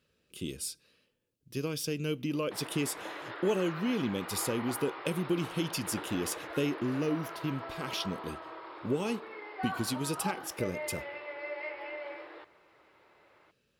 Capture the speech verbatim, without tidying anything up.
Kiss. Did I say nobody liked Zacchaeus? What I really meant to say was that everybody hated Zacchaeus. They loathed him passionately. Why? Because he was a tax collector.